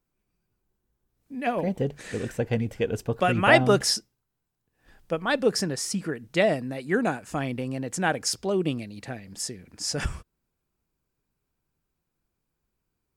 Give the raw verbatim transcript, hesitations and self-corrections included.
No. Granted, it looks like I need to get this book. But my bound. book's, but my book's in a secret den that you're not finding, and it's not exploding anytime soon. So.